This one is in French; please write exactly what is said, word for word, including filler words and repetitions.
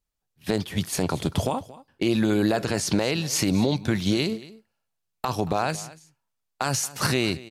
vingt-huit cinquante-trois. Et le, l'adresse mail, c'est montpellier arobase astré